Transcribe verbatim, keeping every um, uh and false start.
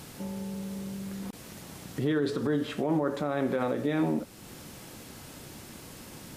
Here is the bridge one more time down again.